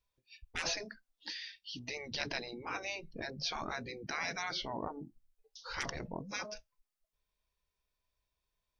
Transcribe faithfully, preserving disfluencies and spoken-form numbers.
passing. He didn't get any money, and so I didn't either, so I'm happy about that.